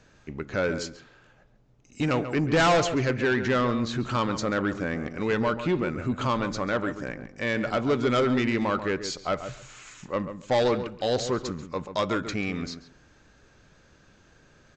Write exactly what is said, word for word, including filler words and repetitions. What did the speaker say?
because, you know, in Dallas we have Jerry Jones who comments on everything, and we have Mark Cuban who comments on everything. And I've lived in other media markets. I've, I've followed all sorts of, of other teams.